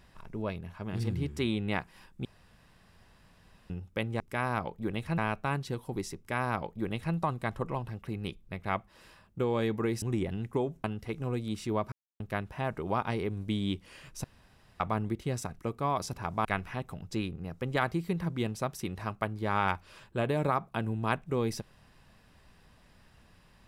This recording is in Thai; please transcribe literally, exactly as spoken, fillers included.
ด้วยนะครับอย่างเช่นที่จีนเนี่ยมีเป็นยาเก้าอยู่ในขั้นตอนต้านเชื้อโควิด สิบเก้า อยู่ในขั้นตอนการทดลองทางคลินิกนะครับโดยบริษัทเหรียญกรุ๊ปเทคโนโลยีชีวภาพทางการแพทย์หรือว่า ไอ เอ็ม บี สถาบันวิทยาศาสตร์แล้วก็สถาบันการแพทย์ของจีนเนี่ยเป็นยาที่ขึ้นทะเบียนทรัพย์สินทางปัญญาและได้รับอนุมัติโดย